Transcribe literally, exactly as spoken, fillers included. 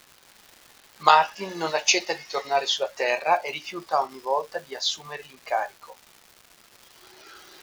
Martin non accetta di tornare sulla Terra e rifiuta ogni volta di assumere l'incarico.